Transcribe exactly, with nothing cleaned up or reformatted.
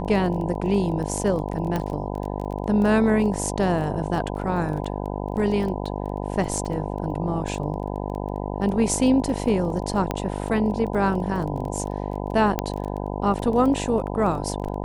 Again the gleam of silk and metal, the murmuring stir of that crowd, brilliant, festive and martial, and we seemed to feel the touch of friendly brown hands that, after one short grasp,